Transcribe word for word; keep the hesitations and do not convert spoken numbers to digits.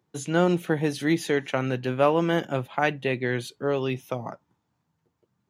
He was known for his research on the development of Heidegger's early thought.